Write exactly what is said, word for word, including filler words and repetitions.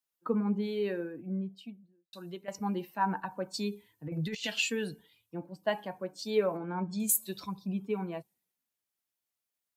commandé euh, une étude sur le déplacement des femmes à Poitiers avec deux chercheuses. Et on constate qu'à Poitiers, en indice de tranquillité, on est à